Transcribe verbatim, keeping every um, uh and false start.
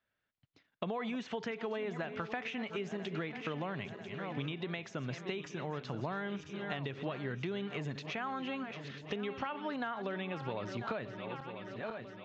A more useful takeaway is that perfection isn't great for learning. We need to make some mistakes in order to learn, and if what you're doing isn't challenging, then you're probably not learning as well as you could.